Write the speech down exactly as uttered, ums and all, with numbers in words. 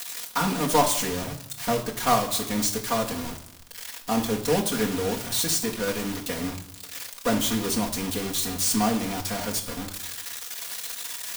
Anne of Austria held the cards against the cardinal, and her daughter-in-law assisted her in the game when she was not engaged in smiling at her husband.